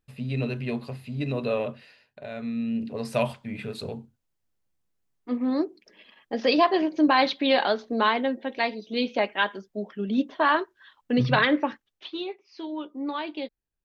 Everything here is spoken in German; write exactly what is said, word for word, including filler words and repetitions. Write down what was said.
oder Biografien oder, ähm, oder Sachbücher so. Mhm. Also ich habe das jetzt zum Beispiel aus meinem Vergleich, ich lese ja gerade das Buch Lolita und ich war Mhm. einfach viel zu neugierig